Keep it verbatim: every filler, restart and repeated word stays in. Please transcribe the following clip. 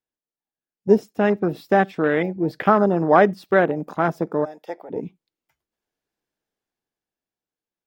This type of statuary was common and widespread in classical antiquity.